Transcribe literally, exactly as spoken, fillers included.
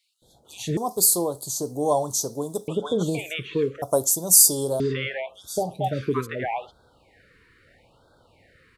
Se uma pessoa que chegou aonde chegou, independente da parte financeira, portas materiais,